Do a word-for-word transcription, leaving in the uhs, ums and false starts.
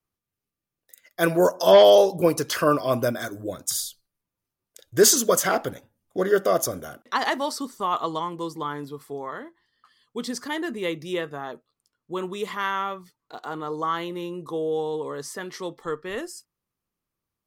And we're all going to turn on them at once. This is what's happening. What are your thoughts on that? I've also thought along those lines before, which is kind of the idea that when we have an aligning goal or a central purpose,